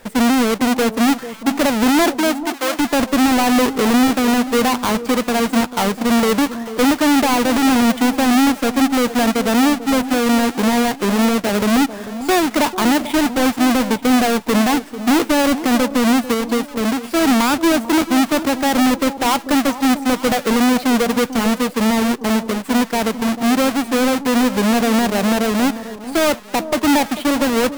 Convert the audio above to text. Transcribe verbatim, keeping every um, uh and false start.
Voting కోసం ఇక్కడ winner place కి పోటీ పడుతున్న వాళ్ళు ఎలిమినేట్ అయినా కూడా ఆశ్చర్యపడాల్సిన అవసరం లేదు. ఎందుకంటే ఆల్రెడీ మనం చూసాము సెకండ్ ప్లేస్ లో అంటే రన్నర్ ప్లేస్ లో ఉన్న ఇనాయ ఎలిమినేట్ అవ్వడము. సో ఇక్కడ అనఫిషియల్ పోల్స్ మీద డిపెండ్ అవ్వకుండా మీ ఫేవరెట్ కంటెస్టెంట్ ని సేవ్ చేసుకోండి. సో మాకు వస్తున్న ఇన్ఫో ప్రకారం అయితే టాప్ కంటెస్టెంట్స్ లో కూడా ఎలిమినేషన్ జరిగే ఛాన్సెస్ ఉన్నాయి అని తెలిసింది. కాబట్టి ఈ రోజు సేవ్ అయితేనే విన్నర్ అయినా రన్నర్ అయినా సో తప్పకుండా అఫీషియల్ గా ఓట్